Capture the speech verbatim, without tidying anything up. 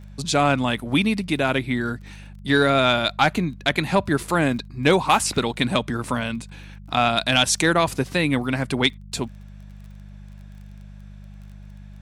John, like, we need to get out of here. You're, uh, I can, I can help your friend. No hospital can help your friend. Uh, and I scared off the thing, and we're gonna have to wait till